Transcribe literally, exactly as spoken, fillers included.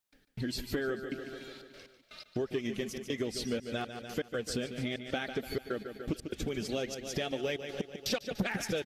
Here's Farabee working against Eaglesmith. Now Farronson, hand back to Farabee, puts it between his legs, it's down the lane, shot past it.